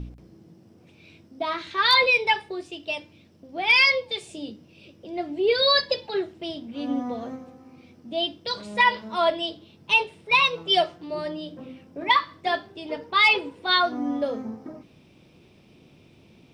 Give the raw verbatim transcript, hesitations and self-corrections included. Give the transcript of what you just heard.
The Owl and the Pussycat went to sea in a beautiful fragrant boat. They took some honey and plenty of money wrapped up in a five-pound note.